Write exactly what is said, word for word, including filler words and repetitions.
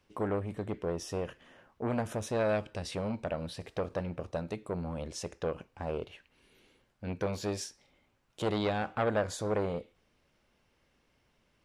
ecológica que puede ser una fase de adaptación para un sector tan importante como el sector aéreo. Entonces, quería hablar sobre